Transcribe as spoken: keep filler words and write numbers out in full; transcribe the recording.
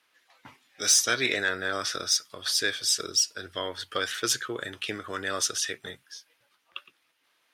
The study and analysis of surfaces involves both physical and chemical analysis techniques.